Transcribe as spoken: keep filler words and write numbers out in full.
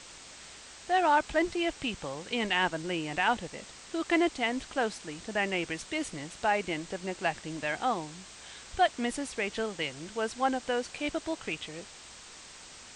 There are plenty of people, in Avonlea and out of it, who can attend closely to their neighbours' business by dint of neglecting their own, but Missus Rachel Lynde was one of those capable creatures